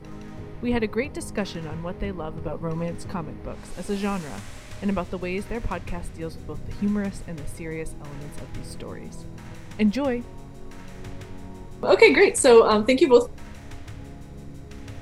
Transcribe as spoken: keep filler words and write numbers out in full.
We had a great discussion on what they love about romance comic books as a genre, and about the ways their podcast deals with both the humorous and the serious elements of these stories. Enjoy! Okay, great. So um, thank you both